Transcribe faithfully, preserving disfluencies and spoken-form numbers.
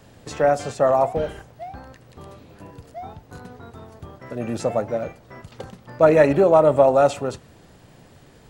Strats to start off with. Then you do stuff like that. But yeah, you do a lot of uh, less risk.